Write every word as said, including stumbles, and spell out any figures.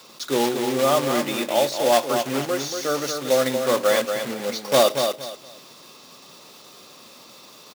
School Ruamrudi also offers numerous service learning programs and numerous clubs.